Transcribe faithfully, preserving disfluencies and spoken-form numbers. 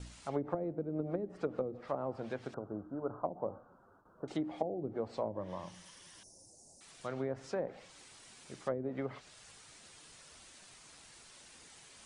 And we pray that in the midst of those trials and difficulties, you would help us to keep hold of your sovereign love. When we are sick, we pray that you